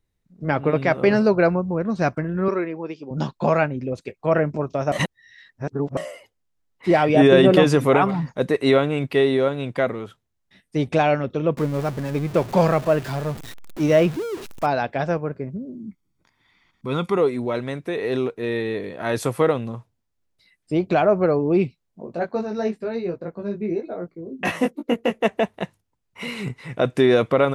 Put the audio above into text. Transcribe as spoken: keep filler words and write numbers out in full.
Me acuerdo que apenas No. logramos movernos, o sea, apenas nos reunimos, dijimos, no corran, y los que corren por todas esas esas grupas. Y había, ¿Y de pues ahí nos lo que se fueron? montamos. Ah, te- ¿Iban en qué? ¿Iban en carros? Sí, claro, nosotros lo primero apenas le grito, corra para el carro. Y de ahí para la casa, porque mm, Bueno, pero igualmente el, eh, a eso fueron, ¿no? sí, claro, pero uy, otra cosa es la historia y otra cosa es vivirla, porque uy, no. Actividad